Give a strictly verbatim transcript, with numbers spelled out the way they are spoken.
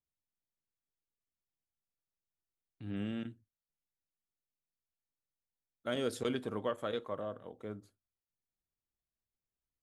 امم. ايوه، سهولة الرجوع في اي قرار او كده.